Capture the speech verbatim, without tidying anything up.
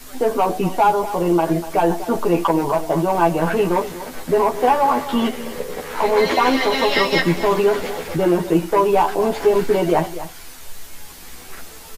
bautizados por el mariscal Sucre como batallón aguerridos, demostraron aquí, como en tantos otros episodios de nuestra historia, un temple de